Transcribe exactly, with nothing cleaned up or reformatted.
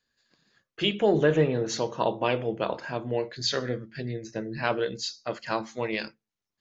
People living in the so-called Bible Belt have more conservative opinions than inhabitants of California.